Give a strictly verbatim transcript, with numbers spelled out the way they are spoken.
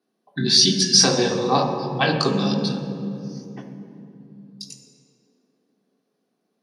Le site s'avèrera mal commode.